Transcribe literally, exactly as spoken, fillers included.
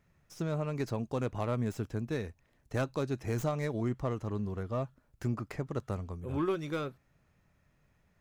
쓰면 하는 게 정권의 바람이었을 텐데 대학가요제 대상의 오일팔을 다룬 노래가 등극해버렸다는 겁니다. 물론 이거